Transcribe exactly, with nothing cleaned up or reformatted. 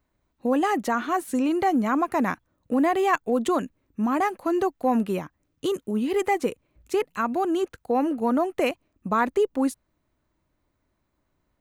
ᱦᱚᱞᱟ ᱡᱟᱦᱟᱸ ᱥᱤᱞᱤᱱᱰᱟᱨ ᱧᱟᱢ ᱟᱠᱟᱱᱟ ᱚᱱᱟ ᱨᱮᱭᱟᱜ ᱳᱡᱚᱱ ᱢᱟᱲᱟᱝ ᱠᱷᱚᱱ ᱫᱚ ᱠᱚᱢ ᱜᱮᱭᱟ ᱾ ᱤᱧ ᱩᱭᱦᱟᱹᱨ ᱮᱫᱟ ᱡᱮ ᱪᱮᱫ ᱟᱵᱚ ᱱᱤᱛ ᱠᱚᱢ ᱜᱚᱱᱚᱝ ᱛᱮ ᱵᱟᱹᱲᱛᱤ ᱯᱩᱭᱥᱟᱹ